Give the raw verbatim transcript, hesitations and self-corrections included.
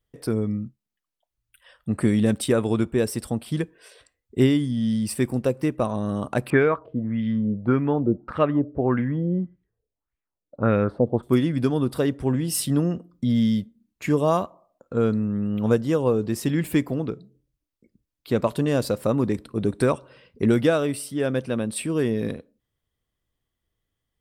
Euh, donc euh, il a un petit havre de paix assez tranquille. Et il se fait contacter par un hacker qui lui demande de travailler pour lui, euh, sans trop spoiler, il lui demande de travailler pour lui, sinon il tuera, euh, on va dire, des cellules fécondes qui appartenaient à sa femme, au, dec- au docteur. Et le gars a réussi à mettre la main dessus et